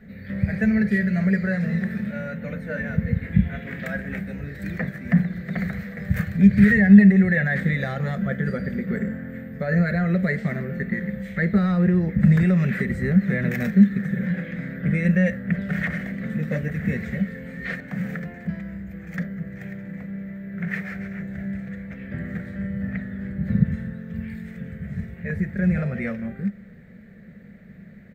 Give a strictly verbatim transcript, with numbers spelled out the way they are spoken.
അച്ഛൻ നമ്മൾ ചെയ്യേണ്ടത് നമ്മളിവിടെ തുളച്ച അതിനകത്തേക്ക് താരത്തിലേക്ക് നമ്മൾ ഈ തീരെ രണ്ട് എൻഡിലൂടെയാണ് ആക്ച്വലി ലാർവ മറ്റൊരു ബക്കറ്റിലേക്ക് വരും. അപ്പോൾ അതിന് വരാനുള്ള പൈപ്പാണ് നമ്മൾ സെറ്റ് ചെയ്തിരിക്കുന്നത്. പൈപ്പ് ആ ഒരു നീളം അനുസരിച്ച് വേണം ഇതിനകത്ത് ഫിക്സ് ചെയ്യാൻ. ഇപ്പോൾ ഇതിൻ്റെ ഒരു പദ്ധതിക്ക് വെച്ച് ഏകദേശം ഇത്ര നീളം മതിയാവും നമുക്ക്.